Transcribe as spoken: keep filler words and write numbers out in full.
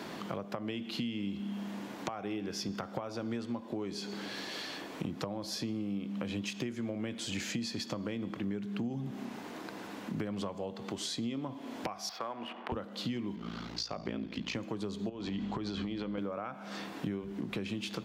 ela está meio que parelha, assim, está quase a mesma coisa. Então, assim, a gente teve momentos difíceis também no primeiro turno, demos a volta por cima, passamos por aquilo sabendo que tinha coisas boas e coisas ruins a melhorar, e o, o que a gente está